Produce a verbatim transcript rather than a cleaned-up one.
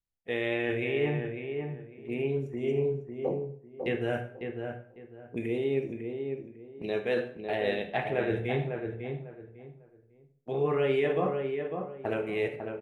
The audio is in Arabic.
آه، غين غين غين ايه ده ايه ده ايه ده غين غين نبات آه، أكلة بالغين قريبة حلويات.